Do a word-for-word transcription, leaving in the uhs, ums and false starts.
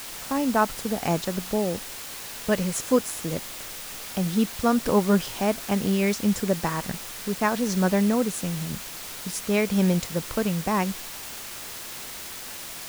climbed up to the edge of the bowl, but his foot slipped, and he plumped over head and ears into the batter, without his mother noticing him, who stared him into the pudding bag.